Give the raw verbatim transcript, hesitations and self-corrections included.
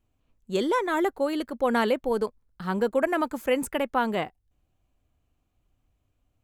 எல்லா நாளு கோயிலுக்கு போனாலே போதும், அங்க கூட நமக்கு ஃபிரண்ட்ஸ் கிடைப்பாங்க.